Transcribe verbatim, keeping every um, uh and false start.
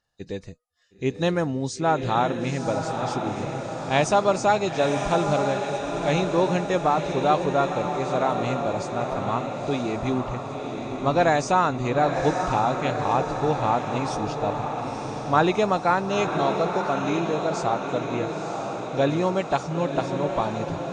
دیتے تھے۔ اتنے میں موسلا دھار مہ برسنا شروع ہوا، ایسا برسا کہ جل تھل بھر گئے۔ کہیں دو گھنٹے بعد خدا خدا کر کے ذرا مہ برسنا تھما تو یہ بھی اٹھے، مگر ایسا اندھیرا گھپ تھا کہ ہاتھ کو ہاتھ نہیں سوچتا تھا۔ مالک مکان نے ایک نوکر کو قندیل دے کر ساتھ کر دیا۔ گلیوں میں ٹخنوں ٹخنوں پانی تھا۔